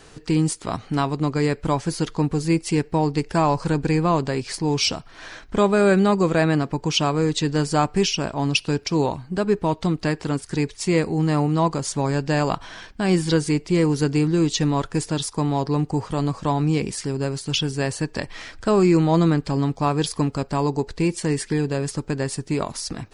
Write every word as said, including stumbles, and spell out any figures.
djetinjstva. Navodno ga je profesor kompozicije Paul Dicao ohrabrivao da ih sluša. Proveo je mnogo vremena pokušavajući da zapiše ono što je čuo, da bi potom te transkripcije uneo u mnoga svoja dela, najizrazitije u zadivljujućem orkestarskom odlomku Hronohromije iz hiljadu devetsto šezdesete. kao i u monumentalnom klavirskom katalogu ptica iz hiljadu devetsto pedeset osme.